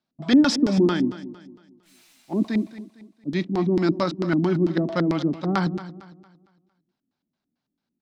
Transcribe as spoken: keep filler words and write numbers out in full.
Benção, mãe. Ontem a gente mandou uma mensagem para minha mãe, vou ligar para ela hoje à tarde.